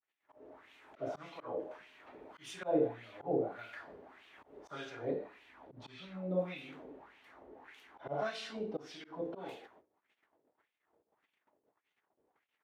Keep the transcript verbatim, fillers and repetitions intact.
その頃、イスラエルの王がそれぞれ自分の目に正しいとすることを